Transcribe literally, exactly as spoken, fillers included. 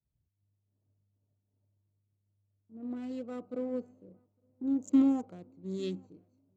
На мои вопросы не смог ответить.